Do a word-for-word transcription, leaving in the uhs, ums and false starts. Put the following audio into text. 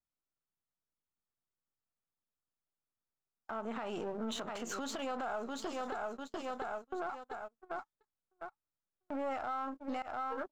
اه دي حقيقي، مش بتحسوش رياضة أوي، مش رياضة أوي، مش رياضة أوي، مش رياضة أوي. لا اه لا اه